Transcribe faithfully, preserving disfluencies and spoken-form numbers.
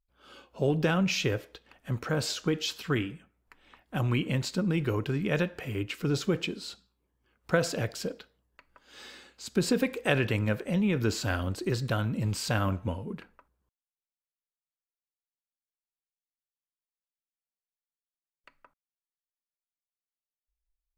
Hold down Shift and press switch three, and we instantly go to the edit page for the switches. Press exit. Specific editing of any of the sounds is done in sound mode.